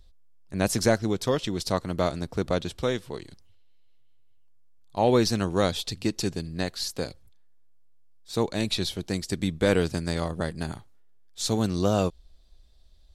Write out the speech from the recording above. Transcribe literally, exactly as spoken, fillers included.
And that's exactly what Torchy was talking about in the clip I just played for you. Always in a rush to get to the next step. So anxious for things to be better than they are right now. So in love